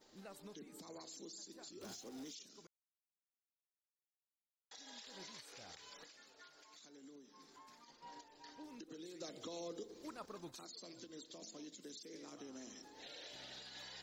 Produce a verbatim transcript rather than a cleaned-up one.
the powerful city of a nation. Hallelujah. You believe that God has something in store for you today? Say loud, amen.